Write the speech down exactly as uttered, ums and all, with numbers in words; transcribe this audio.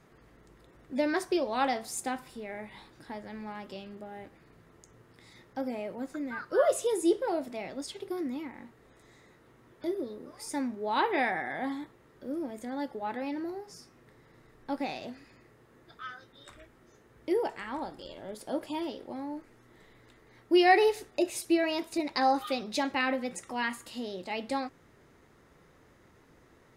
There must be a lot of stuff here because I'm lagging, but... Okay, what's in there? Ooh, I see a zebra over there. Let's try to go in there. Ooh, some water. Ooh, is there like water animals? Okay. Ooh, alligators. Okay, well... We already experienced an elephant jump out of its glass cage. I don't...